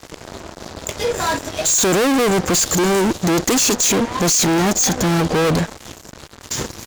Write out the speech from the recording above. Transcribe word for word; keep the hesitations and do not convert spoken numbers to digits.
суровый выпускной две тысячи восемнадцатого года.